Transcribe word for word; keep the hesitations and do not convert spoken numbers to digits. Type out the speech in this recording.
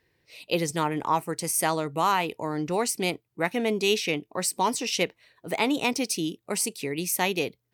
It is not an offer to sell or buy or endorsement, recommendation, or sponsorship of any entity or security cited.